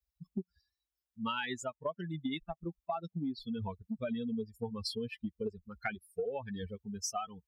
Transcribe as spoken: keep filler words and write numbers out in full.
Mas a própria N B A está preocupada com isso, né, Roque? Eu estou avaliando umas informações que, por exemplo, na Califórnia já começaram